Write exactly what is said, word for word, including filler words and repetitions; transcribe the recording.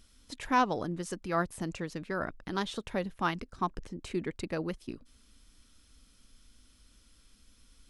to travel and visit the art centers of Europe, and I shall try to find a competent tutor to go with you.